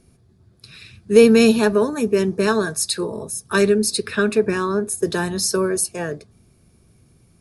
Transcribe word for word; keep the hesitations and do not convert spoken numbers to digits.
They may have only been balance tools, items to counterbalance the dinosaur's head.